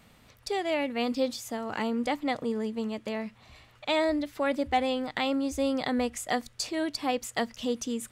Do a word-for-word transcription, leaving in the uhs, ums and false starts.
to their advantage, so I'm definitely leaving it there. And for the bedding, I am using a mix of two types of K T's